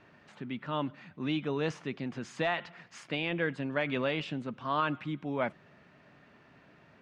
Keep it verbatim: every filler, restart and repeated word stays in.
to become legalistic and to set standards and regulations upon people who have